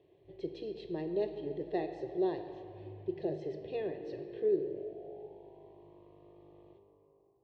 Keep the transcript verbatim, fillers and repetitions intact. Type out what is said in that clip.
to teach my nephew the facts of life because his parents are prude.